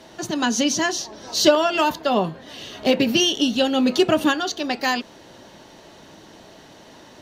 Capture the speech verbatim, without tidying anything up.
Είμαστε μαζί σας σε όλο αυτό. Επειδή η υγειονομική προφανώς και με κάλυψε.